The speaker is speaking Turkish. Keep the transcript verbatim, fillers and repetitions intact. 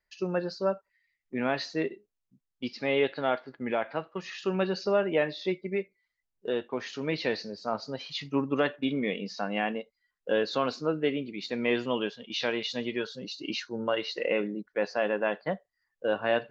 koşuşturmacası var. Üniversite bitmeye yakın artık mülakat koşuşturmacası var. Yani sürekli bir e, koşturma içerisindesin. Aslında hiç durdurak bilmiyor insan. Yani e, sonrasında da dediğin gibi işte mezun oluyorsun, iş arayışına giriyorsun, işte iş bulma, işte evlilik vesaire derken e, hayat